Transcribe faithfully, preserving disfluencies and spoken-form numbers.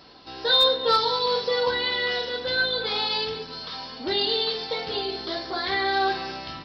So go to where the buildings reach beneath the clouds.